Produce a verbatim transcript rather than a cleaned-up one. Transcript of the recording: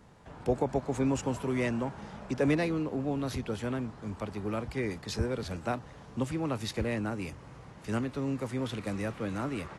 Poco a poco fuimos construyendo y también hay un, hubo una situación en, en particular que, que se debe resaltar. No fuimos la fiscalía de nadie, finalmente nunca fuimos el candidato de nadie.